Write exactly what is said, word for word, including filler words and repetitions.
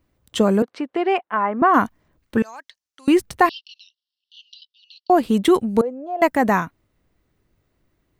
ᱪᱚᱞᱚᱛ ᱪᱤᱛᱟᱹᱨ ᱨᱮ ᱟᱭᱢᱟ ᱯᱞᱚᱴ ᱴᱩᱭᱤᱥᱴ ᱛᱟᱦᱮᱸ ᱠᱟᱱᱟ ! ᱤᱧ ᱫᱚ ᱚᱱᱟ ᱠᱚ ᱦᱤᱡᱩᱜ ᱵᱟᱹᱧ ᱧᱮᱞ ᱟᱠᱟᱫᱟ ᱾